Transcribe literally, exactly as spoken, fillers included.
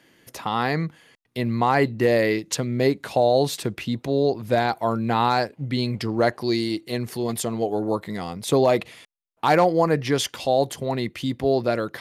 time in my day to make calls to people that are not being directly influenced on what we're working on. So like, I don't want to just call twenty people that are